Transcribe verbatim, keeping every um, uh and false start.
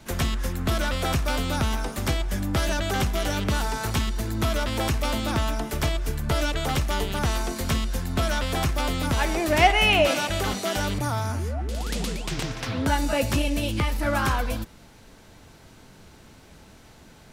Are you ready? Lamborghini and Ferrari.